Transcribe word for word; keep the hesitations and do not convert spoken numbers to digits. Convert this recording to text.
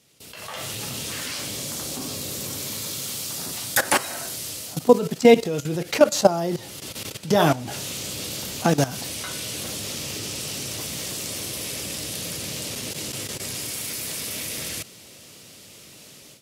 I put the potatoes with the cut side down, like that.